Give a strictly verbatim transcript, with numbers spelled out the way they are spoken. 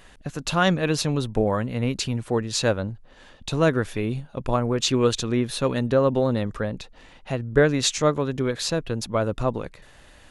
At the time Edison was born, in eighteen forty-seven, telegraphy, upon which he was to leave so indelible an imprint, had barely struggled into acceptance by the public.